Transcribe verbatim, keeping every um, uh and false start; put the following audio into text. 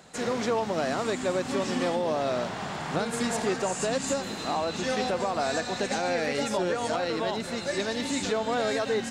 C'est donc Jérôme Ray hein, avec la voiture numéro euh, vingt-six qui est en tête. Alors on va tout de suite avoir la, la comptabilité. Ah ouais, il, se, ouais, il est magnifique, il est magnifique Jérôme Ray, regardez.